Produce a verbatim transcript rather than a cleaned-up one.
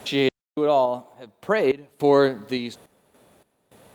appreciate you all have prayed for these